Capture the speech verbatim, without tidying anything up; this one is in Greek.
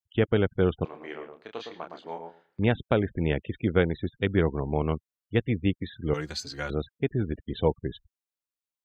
και απελευθέρωση των ομήρων και το σχηματισμό μιας Παλαιστινιακής κυβέρνησης εμπειρογνωμόνων για τη διοίκηση της Λωρίδας της Γάζας και της Δυτικής Όχθης.